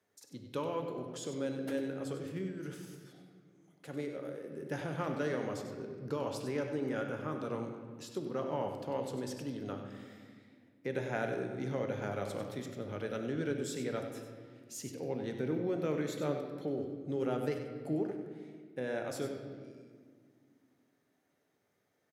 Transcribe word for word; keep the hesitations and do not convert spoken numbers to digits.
idag också, men, men alltså hur kan vi, det här handlar ju om alltså gasledningar, det handlar om stora avtal som är skrivna. Är det här, vi hörde här alltså att Tyskland har redan nu reducerat sitt oljeberoende av Ryssland på några veckor. Eh, alltså,